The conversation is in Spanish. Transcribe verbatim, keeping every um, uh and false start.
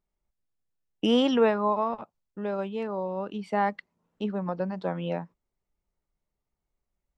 Y luego, luego llegó Isaac y fuimos donde tu amiga.